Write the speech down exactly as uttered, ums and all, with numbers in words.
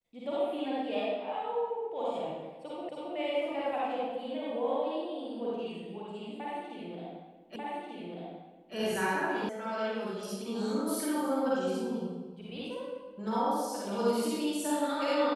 De tão fina que é. Ah, poxa, se eu, se eu comer, se eu quero fatia fina, eu vou em rodízio. Rodízio faz sentido, né? Faz sentido, né? Exatamente. Pra falar de rodízio, tem anos que eu não vou no rodízio. De pizza? Nossa, rodízio de pizza não. Eu não